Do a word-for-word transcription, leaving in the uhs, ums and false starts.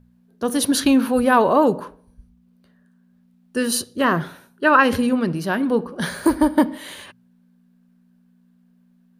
Dat is misschien voor jou ook. Dus ja, jouw eigen Human Design boek.